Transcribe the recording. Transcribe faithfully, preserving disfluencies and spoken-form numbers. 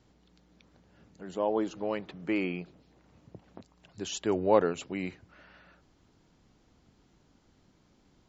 There's always going to be the still waters. We